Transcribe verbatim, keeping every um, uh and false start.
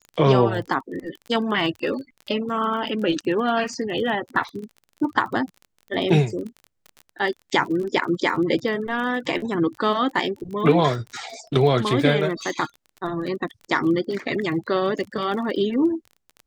Vô là tập, nhưng mà kiểu em uh, em bị kiểu uh, suy nghĩ là tập lúc tập á là em ừ. uh, chậm chậm chậm để cho nó cảm nhận được cơ, tại em cũng mới đúng rồi đúng rồi mới chính xác đấy, phải tập uh, em tập chậm để cho cảm nhận cơ, tại cơ nó hơi yếu.